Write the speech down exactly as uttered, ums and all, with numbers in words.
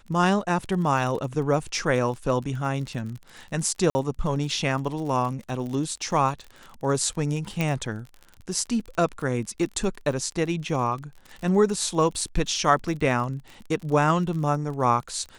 Mile after mile of the rough trail fell behind him, and still the pony shambled along at a loose trot or a swinging canter. The steep upgrades it took at a steady jog, and where the slopes pitched sharply down, it wound among the rocks